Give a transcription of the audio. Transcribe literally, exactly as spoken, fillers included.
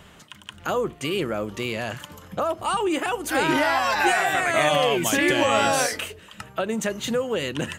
Oh dear, oh dear. Oh, oh, you helped me! Yeah! Yay! Oh, my Teamwork! Unintentional win.